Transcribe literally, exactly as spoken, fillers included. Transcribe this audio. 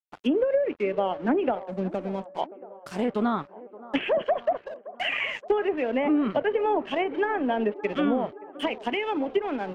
インド料理といえば何が思い浮かべますか？カレーとナンそうですよね、うん、私もカレーとナンなんですけれども、うん、はい、カレーはもちろんなん